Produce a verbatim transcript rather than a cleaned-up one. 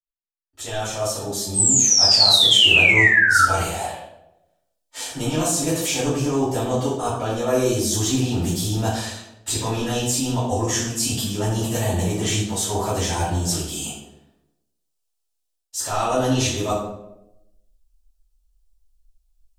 Přinášela sebou sníh a částečky ledu z bariér. Měnila svět v šedobílou temnotu a plnila jej zuřivým vytím, připomínajícím ohlušující kýlení, které nevydrží poslouchat žádný z lidí. Skála, na níž vyva...